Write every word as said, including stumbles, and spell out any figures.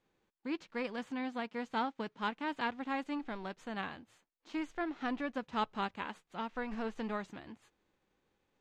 Reach great listeners like yourself with podcast advertising from Libsyn Ads. Choose from hundreds of top podcasts offering host endorsements.